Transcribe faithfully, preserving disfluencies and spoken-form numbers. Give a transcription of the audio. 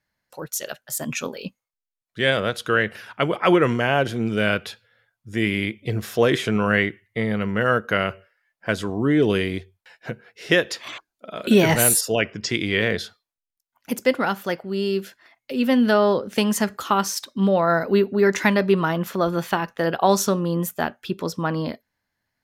ports it essentially. Yeah, that's great. I, w- I would imagine that the inflation rate in America has really hit uh, yes. events like the T E As. It's been rough. Like we've, even though things have cost more, we, we are trying to be mindful of the fact that it also means that people's money